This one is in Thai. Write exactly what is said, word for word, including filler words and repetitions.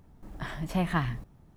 ใช่ค่ะ